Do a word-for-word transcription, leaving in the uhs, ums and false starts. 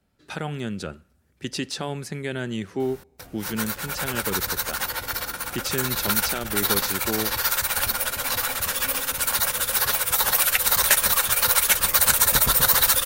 팔억 년 전, 빛이 처음 생겨난 이후 우주는 팽창을 거듭했다. 빛은 점차 묽어지고